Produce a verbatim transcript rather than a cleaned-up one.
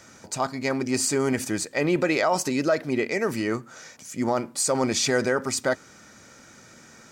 I'll talk again with you soon. If there's anybody else that you'd like me to interview, if you want someone to share their perspective,